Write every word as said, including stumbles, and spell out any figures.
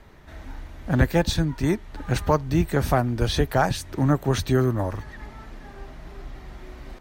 En aquest sentit, es pot dir que fan de ser cast una qüestió d'honor.